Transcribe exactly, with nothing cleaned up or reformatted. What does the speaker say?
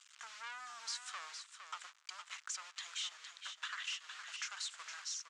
The room was full of a deep exaltation, a passion, a trustfulness.